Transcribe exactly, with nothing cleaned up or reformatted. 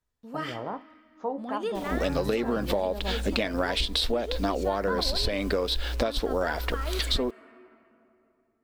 And the labor involved, again, ration sweat, not water, as the saying goes. That's what we're after. So